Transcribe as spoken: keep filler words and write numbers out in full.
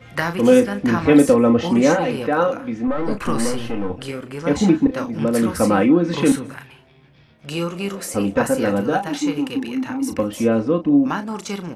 מלחמת העולם השנייה הייתה בזמן התרומה שלו. איך הוא מתנהג בזמן המלחמה? היו איזה שהם... המתחת לרדאר, בפרשייה הזאת הוא